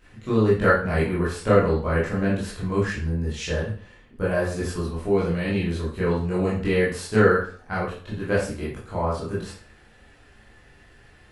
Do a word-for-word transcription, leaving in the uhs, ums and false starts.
Clearly dark night, we were startled by a tremendous commotion in this shed, but as this was before the man-eaters were killed, no one dared stir out to investigate the cause of the dis-